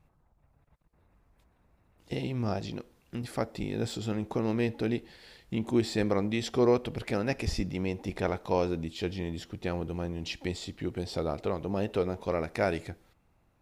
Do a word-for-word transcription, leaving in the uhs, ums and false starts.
E immagino. Infatti adesso sono in quel momento lì in cui sembra un disco rotto perché non è che si dimentica la cosa, dici oggi ne discutiamo, domani non ci pensi più, pensa ad altro, no, domani torna ancora la carica.